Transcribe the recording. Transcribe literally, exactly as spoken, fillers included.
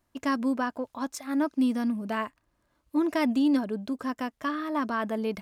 एका बुबाको अचानक निधन हुँदा उनका दिनहरू दुःखका काला बादलले